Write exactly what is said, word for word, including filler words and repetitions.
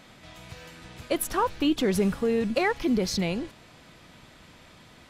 Its top features include air conditioning,